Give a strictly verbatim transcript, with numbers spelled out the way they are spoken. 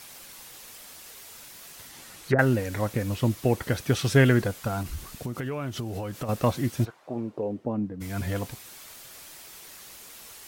Jälleenrakennus on podcast, jossa selvitetään, kuinka Joensuu hoitaa taas itsensä kuntoon pandemian helpottua.